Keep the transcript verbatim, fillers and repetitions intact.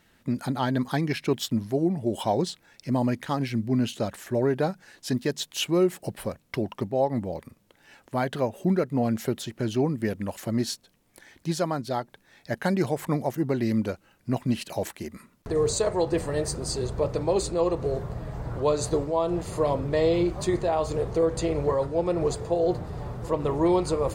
An einem eingestürzten Wohnhochhaus im amerikanischen Bundesstaat Florida sind jetzt zwölf Opfer tot geborgen worden. Weitere hundertneunundvierzig Personen werden noch vermisst. Dieser Mann sagt, er kann die Hoffnung auf Überlebende noch nicht aufgeben. There were several different instances, but the most notable was the one from May twenty thirteen where a woman was pulled from the ruins of a